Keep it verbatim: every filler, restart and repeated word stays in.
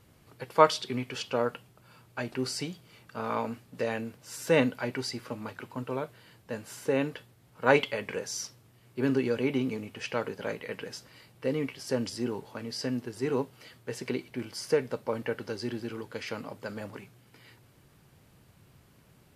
at first you need to start I two C, um, then send I two C from microcontroller, then send write address. Even though you're reading, you need to start with write address. Then you need to send zero. When you send the zero, basically it will set the pointer to the zero zero location of the memory.